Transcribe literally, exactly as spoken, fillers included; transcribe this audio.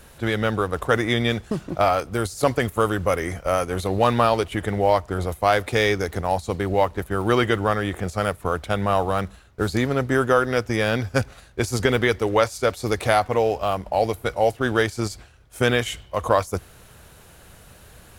to be a member of a credit union. Uh, there's something for everybody. Uh, there's a one mile that you can walk. There's a five K that can also be walked. If you're a really good runner, you can sign up for a ten mile run. There's even a beer garden at the end. This is going to be at the west steps of the Capitol. Um, all the all three races finish across the